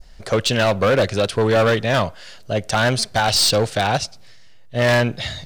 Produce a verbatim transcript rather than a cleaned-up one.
coaching in Alberta, because that's where we are right now. Like, times pass so fast, and